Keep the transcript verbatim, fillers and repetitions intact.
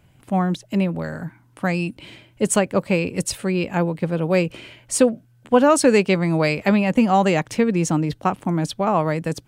forms anywhere, right? It's like, okay, it's free. I will give it away. So what else are they giving away? I mean, I think all the activities on these platforms as well, right? That's